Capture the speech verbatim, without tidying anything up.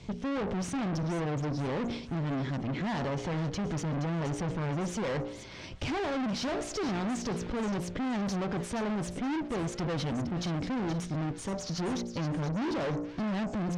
four percent year over year, even having had a thirty-two percent rally so far this year. Kellogg just announced it's pulling its plan to look at selling its plant-based division, which includes the meat substitute Incognito. And that brings